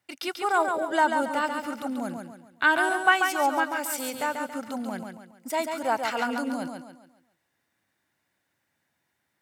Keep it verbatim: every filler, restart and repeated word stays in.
खिरखिफोराव अब्लाबो दागोफोर दंमोन आरो बायजोआव माखासे दागोफोर दंमोन जायफोरा थालांदोंमोन।